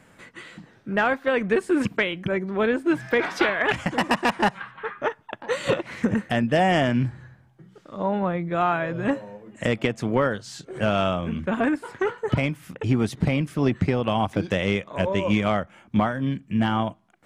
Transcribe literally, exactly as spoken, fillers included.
Now I feel like this is fake. Like, what is this picture? And then... Oh, my God. It gets worse. Um, it does? painf he was painfully peeled off at the, A at the oh. E R. Martin now